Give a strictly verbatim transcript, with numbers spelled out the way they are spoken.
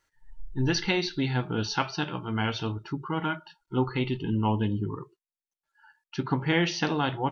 In this case, we have a subset of a Marisolva two product located in Northern Europe. To compare satellite